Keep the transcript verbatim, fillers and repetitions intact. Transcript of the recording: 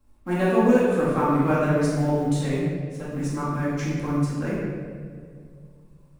"I never work for a family where there is more than two," said Miss Mountberry pointedly.